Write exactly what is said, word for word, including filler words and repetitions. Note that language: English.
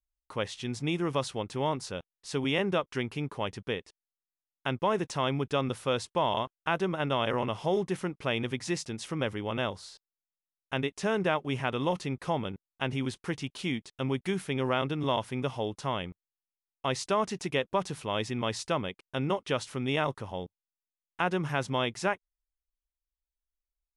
Questions neither of us want to answer, so we end up drinking quite a bit. And by the time we're done the first bar, Adam and I are on a whole different plane of existence from everyone else. And it turned out we had a lot in common, and he was pretty cute, and we're goofing around and laughing the whole time. I started to get butterflies in my stomach, and not just from the alcohol. Adam has my exact